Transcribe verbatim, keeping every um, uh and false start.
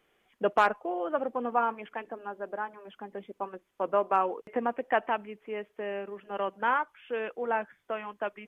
do parku. Zaproponowałam mieszkańcom na zebraniu, mieszkańcom się pomysł spodobał. Tematyka tablic jest różnorodna. Przy ulach stoją tablice